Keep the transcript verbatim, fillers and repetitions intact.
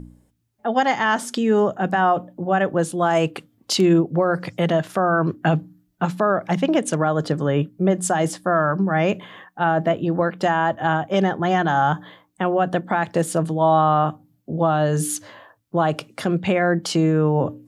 I want to ask you about what it was like to work at a firm, a, a firm, I think it's a relatively mid-sized firm, right, uh, that you worked at uh, in Atlanta, and what the practice of law was like compared to